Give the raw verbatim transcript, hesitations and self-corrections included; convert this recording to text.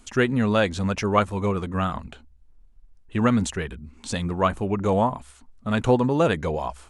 Straighten your legs and let your rifle go to the ground. He remonstrated, saying the rifle would go off, and I told him to let it go off.